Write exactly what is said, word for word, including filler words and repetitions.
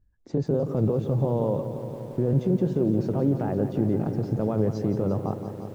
其实很多时候人均就是五十到一百的距离吧，就是在外面吃一顿的话，